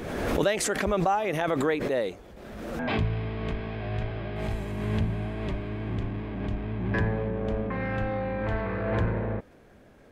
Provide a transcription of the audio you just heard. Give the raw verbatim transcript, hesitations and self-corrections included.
Well, thanks for coming by and have a great day.